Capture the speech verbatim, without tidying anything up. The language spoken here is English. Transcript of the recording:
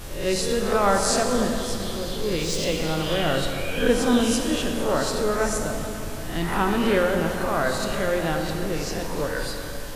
They stood guard several minutes before the police, taken unawares, could summon sufficient force to arrest them and commandeer enough cars to carry them to police headquarters.